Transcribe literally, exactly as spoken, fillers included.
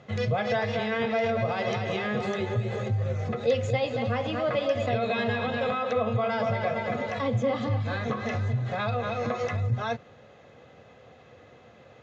बटा क्या है भाई भाजी क्या है कोई एक साइड भाजी को तो एक साइड गाना बन तो आप लोग बड़ा सकते अच्छा खाओ